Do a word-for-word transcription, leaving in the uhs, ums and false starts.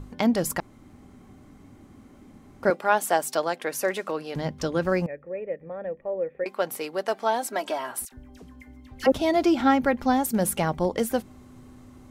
endoscopic microprocessed electrosurgical unit delivering a graded monopolar frequency with a plasma gas. The Kennedy Hybrid Plasma Scalpel is the